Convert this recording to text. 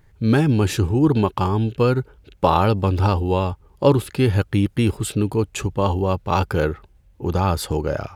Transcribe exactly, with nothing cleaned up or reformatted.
میں مشہور مقام پر پاڑ بندھا ہوا اور اس کے حقیقی حسن کو چھپا ہوا پا کر اداس ہو گیا۔